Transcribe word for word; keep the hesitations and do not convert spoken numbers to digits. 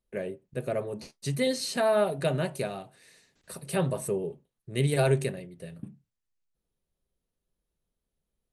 ぐらい。だからもう自転車がなきゃかキャンバスを練り歩けないみたいな。